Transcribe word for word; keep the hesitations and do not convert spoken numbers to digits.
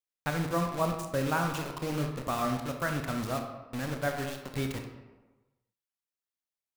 Having drunk once, they lounge at the corner of the bar until a friend comes up, and then the beverage is repeated.